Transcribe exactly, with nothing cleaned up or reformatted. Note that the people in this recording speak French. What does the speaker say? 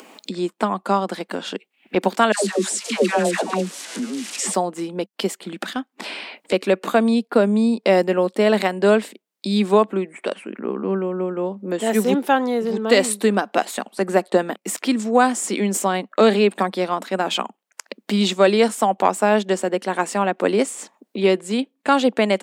il est encore de récocher. Mais pourtant, là, c'est aussi quelqu'un fermé. Ils se sont dit, mais qu'est-ce qui lui prend? Fait que le premier commis euh, de l'hôtel, Randolph, il va plus du tout. Là, là, là, là, là. Monsieur, vous, me vous testez ma patience, exactement. Ce qu'il voit, c'est une scène horrible quand il est rentré dans la chambre. Puis je vais lire son passage de sa déclaration à la police. Il a dit « Quand j'ai pénétré